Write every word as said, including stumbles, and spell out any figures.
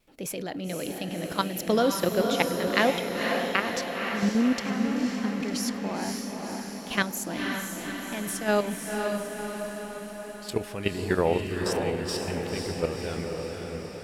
They say let me know what you think in the comments below, so go check them out at Moontown underscore counseling. And so... So funny to hear all of these things and think about them.